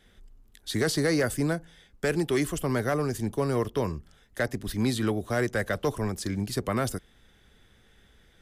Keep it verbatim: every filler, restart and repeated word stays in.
Σιγά σιγά η Αθήνα παίρνει το ύφος των μεγάλων εθνικών εορτών, κάτι που θυμίζει λόγου χάρη τα εκατό χρόνια της Ελληνικής Επανάστασης.